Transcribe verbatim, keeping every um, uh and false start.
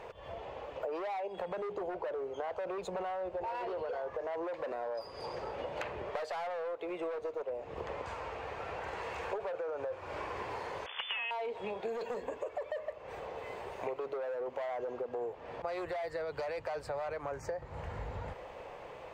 ये आइन खबर नहीं तू करे ना तो रील्स बनावे के ना वीडियो बनावे के ना व्लॉग बनावे बस आवे हो टीवी જોવા જતો રહે હું કરતો તો ને ગાઈસ મોટું મોટું તો યાર રૂપા આजम કે બહુ મયુર જાય છે હવે ઘરે કાલ સવારે મળશે